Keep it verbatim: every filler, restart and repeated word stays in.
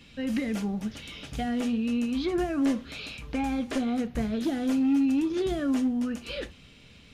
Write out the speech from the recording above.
Super bom, super bom, super bom, super bom.